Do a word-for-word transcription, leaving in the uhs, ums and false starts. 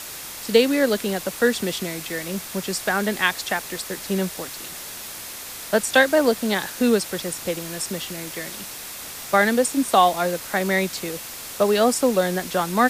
Today we are looking at the first missionary journey, which is found in Acts chapters thirteen and fourteen. Let's start by looking at who is participating in this missionary journey. Barnabas and Saul are the primary two, but we also learn that John Mark